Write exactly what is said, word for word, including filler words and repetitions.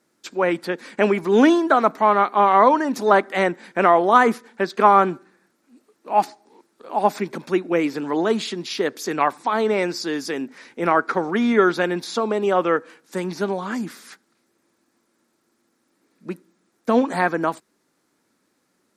way to, and we've leaned on upon our, our own intellect, and, and our life has gone off, off in complete ways in relationships, in our finances, and in our careers, and in so many other things in life. We don't have enough